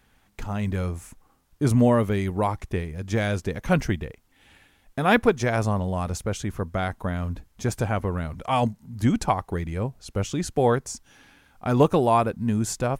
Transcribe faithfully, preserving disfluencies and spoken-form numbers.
kind of is more of a rock day, a jazz day, a country day. And I put jazz on a lot, especially for background, just to have around. I'll do talk radio, especially sports. I look a lot at news stuff,